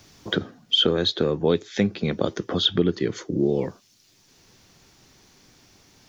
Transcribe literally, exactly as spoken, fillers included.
so as to avoid thinking about the possibility of war.